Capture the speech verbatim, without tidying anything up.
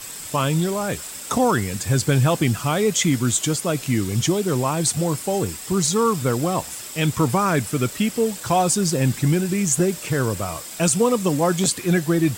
Find your life. Corient has been helping high achievers just like you enjoy their lives more fully, preserve their wealth, and provide for the people, causes, and communities they care about. As one of the largest integrated